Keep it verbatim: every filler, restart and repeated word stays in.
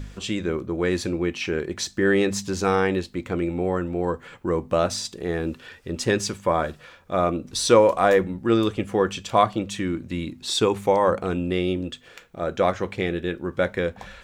The, the ways in which uh, experience design is becoming more and more robust and intensified. Um, so I'm really looking forward to talking to the so far unnamed uh, doctoral candidate, Rebecca